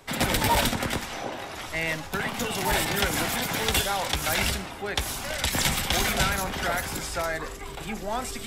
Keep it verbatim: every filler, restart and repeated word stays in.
And thirty kills away. Really looking to close it out nice and quick. forty-nine on Trax's side. He wants to keep